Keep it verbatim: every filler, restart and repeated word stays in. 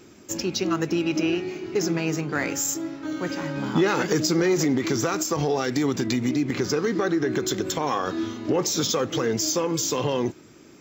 Teaching on the D V D is Amazing Grace, which I love. Yeah, it's amazing because that's the whole idea with the D V D, because everybody that gets a guitar wants to start playing some song